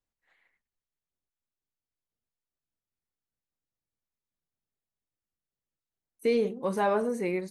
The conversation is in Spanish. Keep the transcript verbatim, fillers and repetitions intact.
Sí, o sea, vas a seguir